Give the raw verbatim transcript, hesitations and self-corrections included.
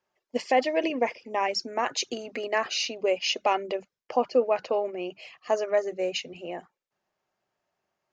The federally recognized Match-E-Binash-Shewish Band of Potawatomi has a reservation here.